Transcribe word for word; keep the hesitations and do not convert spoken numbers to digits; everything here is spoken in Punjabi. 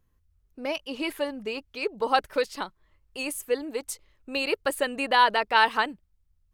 ਮੈਂ ਇਹ ਫ਼ਿਲਮ ਦੇਖ ਕੇ ਬਹੁਤ ਖੁਸ਼ ਹਾਂ। ਇਸ ਫ਼ਿਲਮ ਵਿੱਚ ਮੇਰੇ ਪਸੰਦੀਦਾ ਅਦਾਕਾਰ ਹਨ।